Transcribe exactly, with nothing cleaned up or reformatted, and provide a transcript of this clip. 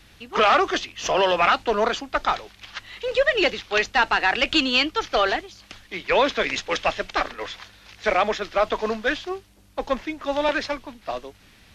Claro que sí. Solo lo barato no resulta caro. Yo venía dispuesta a pagarle quinientos dólares. Y yo estoy dispuesto a aceptarlos. ¿Cerramos el trato con un beso o con cinco dólares al contado?